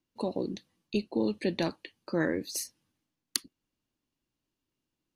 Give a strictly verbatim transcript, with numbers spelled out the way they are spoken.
called equal product curves.